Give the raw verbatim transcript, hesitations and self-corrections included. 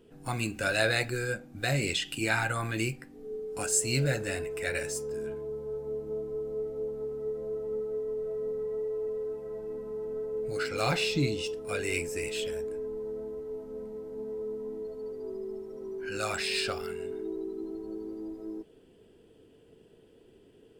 amint a levegő be- és kiáramlik a szíveden keresztül. Most lassítsd a légzésed. Lassan.